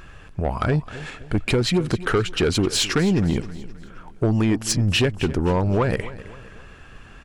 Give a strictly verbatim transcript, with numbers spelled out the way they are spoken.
Why? Because you have the cursed Jesuit strain in you, only it's injected the wrong way.